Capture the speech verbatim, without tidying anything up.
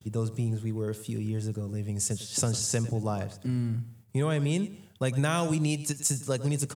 those beings we were a few years ago, living such such simple lives. Mm. You know what I mean? Like now we need to, to like we need to